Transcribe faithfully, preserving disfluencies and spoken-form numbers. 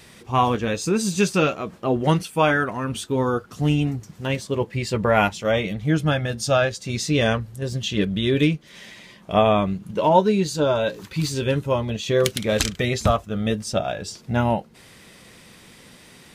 Apologize. So this is just a, a, a once fired Armscor, clean, nice little piece of brass, right? And here's my mid-size T C M. Isn't she a beauty? Um, all these uh, pieces of info I'm going to share with you guys are based off of the mid-size. Now,